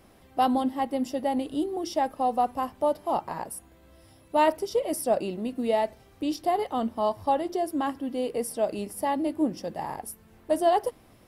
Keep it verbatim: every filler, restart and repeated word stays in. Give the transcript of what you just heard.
و منهدم شدن این موشک‌ها و پهپادها است. و ارتش اسرائیل می‌گوید بیشتر آنها خارج از محدوده اسرائیل سرنگون شده است. وزارت